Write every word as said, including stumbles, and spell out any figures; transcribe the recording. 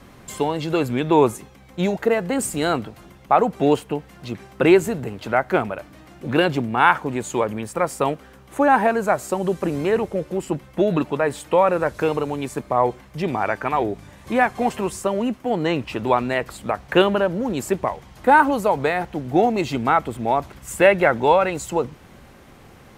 de dois mil e doze e o credenciando para o posto de presidente da Câmara. O grande marco de sua administração foi a realização do primeiro concurso público da história da Câmara Municipal de Maracanaú e a construção imponente do anexo da Câmara Municipal. Carlos Alberto Gomes de Matos Mota segue agora em sua